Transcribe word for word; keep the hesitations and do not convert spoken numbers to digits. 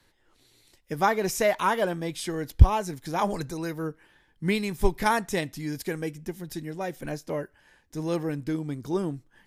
If I got to say, I got to make sure it's positive because I want to deliver meaningful content to you that's going to make a difference in your life. And I start delivering doom and gloom,